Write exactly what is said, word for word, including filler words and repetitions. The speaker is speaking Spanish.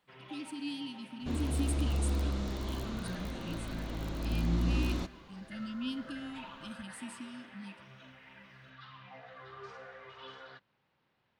¿Cuál sería la diferencia, si es que la entre entrenamiento, ejercicio y